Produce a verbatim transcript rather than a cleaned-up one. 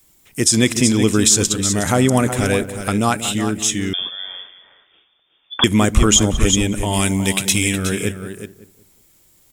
It's a nicotine, it's a delivery, nicotine system. delivery system. No matter how you want to cut it, cut I'm not I'm here not to give my personal, give my personal opinion, opinion on nicotine, on nicotine or, it, or it,